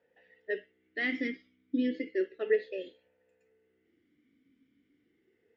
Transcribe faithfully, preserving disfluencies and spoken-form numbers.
The Benson Music Publishing.